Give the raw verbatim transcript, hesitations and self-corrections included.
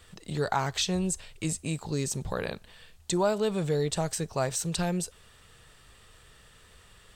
your actions is equally as important. Do I live a very toxic life sometimes?